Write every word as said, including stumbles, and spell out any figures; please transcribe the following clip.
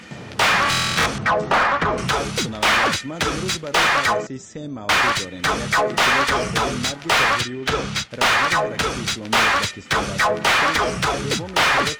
من امروز برای بررسی موضوع داریم. مرد ظاهری و رهبر حرکت اسلامی پاکستان دوم حالت